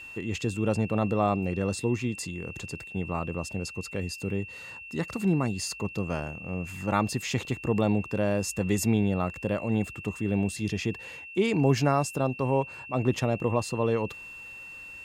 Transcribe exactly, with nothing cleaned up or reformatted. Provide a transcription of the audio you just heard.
Ještě zdůraznit, ona byla nejdéle sloužící předsedkyní vlády vlastně ve skotské historii. Jak to vnímají Skotové v rámci všech těch problémů, které jste vy zmínila, které oni v tuto chvíli musí řešit? I možná stran toho Angličané prohlasovali od